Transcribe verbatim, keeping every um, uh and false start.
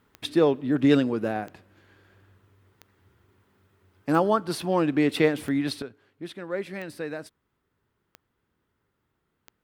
Still, you're dealing with that. And I want this morning to be a chance for you just to, you're just going to raise your hand and say, that's